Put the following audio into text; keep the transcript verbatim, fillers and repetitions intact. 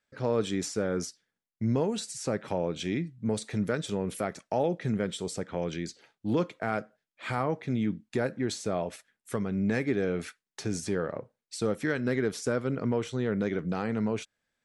psychology says most psychology, most conventional, in fact, all conventional psychologies look at how can you get yourself from a negative to zero. So if you're at negative seven emotionally or negative nine emotionally,